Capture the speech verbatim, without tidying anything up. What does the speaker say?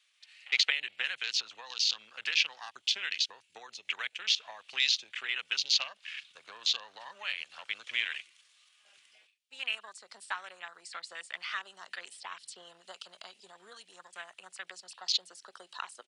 Expanded benefits as well as some additional opportunities. Both boards of directors are pleased to create a business hub that goes a long way in helping the community. Being able to consolidate our resources and having that great staff team that can, uh, you know, really be able to answer business questions as quickly possible